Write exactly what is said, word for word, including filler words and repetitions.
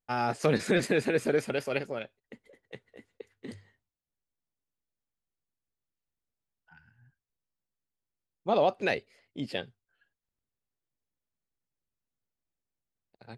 ああ、それそれそれそれそれそれそれそれ。まだ終わってない。いいじゃん。あ